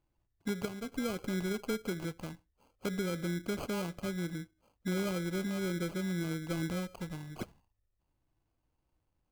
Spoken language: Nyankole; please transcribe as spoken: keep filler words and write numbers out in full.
Uganda tiyatungire kwetegeka Edward Mutesa wa kabiri niwe yabaire omwebembezi omunya-Uganda w'okubanza.